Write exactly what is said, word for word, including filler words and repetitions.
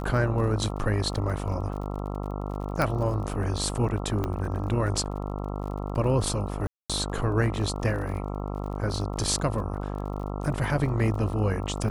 kind words of praise to my father, not alone for his fortitude and endurance, but also for his courageous daring as a discoverer, and for having made the voyage that